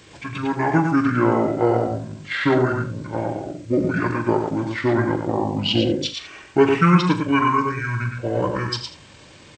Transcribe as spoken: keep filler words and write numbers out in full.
to do another video um, showing uh, what we ended up with, showing up our results. But here's the glitter in the Unipod. It's